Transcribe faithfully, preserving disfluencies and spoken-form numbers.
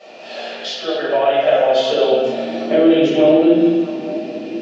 Scrub your body paddles so everything's welded.